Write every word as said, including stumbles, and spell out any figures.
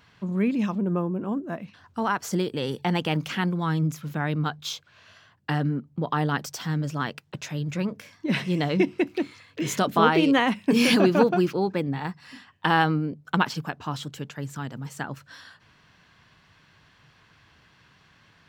really having a moment, aren't they? Oh, absolutely. And again, canned wines were very much um, what I like to term as like a train drink. Yeah. You know, you stop we've by. We've all been there. yeah, we've all we've all been there. Um, I'm actually quite partial to a tray cider myself.